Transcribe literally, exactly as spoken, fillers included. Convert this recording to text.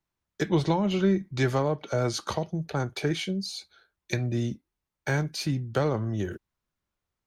It was largely developed as cotton plantations in the antebellum years.